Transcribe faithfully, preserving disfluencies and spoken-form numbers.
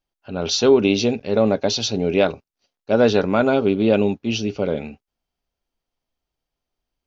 En el seu origen era una casa senyorial, cada germana vivia en un pis diferent.